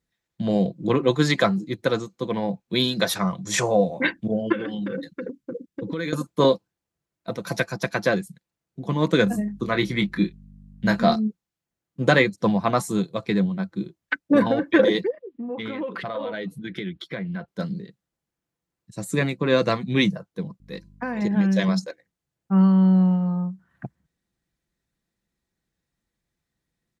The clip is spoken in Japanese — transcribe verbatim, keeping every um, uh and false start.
もうご、ろくじかん言ったらずっとこのウィーンガシャン、ブショー、ボーンボーンみたいな。これがずっと、あとカチャカチャカチャですね。この音がずっと鳴り響く。なんか、うん、誰とも話すわけでもなく、ワンオペで永遠とから笑い続ける機会になったんで、さすがにこれはだ無理だって思って、はいはい、やめちゃいましたね。ああ。